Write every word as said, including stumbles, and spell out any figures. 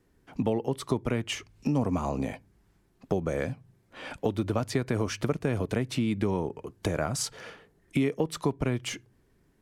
Bol ocko preč normálne. Po B, od dvadsiateho štvrtého tretieho do teraz je ocko preč